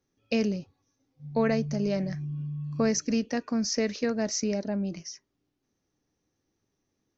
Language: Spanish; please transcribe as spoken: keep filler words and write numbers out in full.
L, hora italiana, coescrita con Sergio García Ramírez.